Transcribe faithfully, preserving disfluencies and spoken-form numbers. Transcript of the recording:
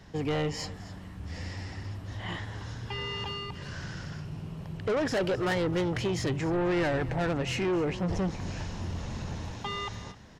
guys. It looks like it might have been a piece of jewelry or part of a shoe or something.